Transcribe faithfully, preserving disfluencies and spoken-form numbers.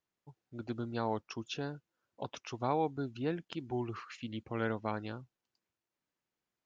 Gdyby miało czucie, odczuwałoby wielki ból w chwili polerowania.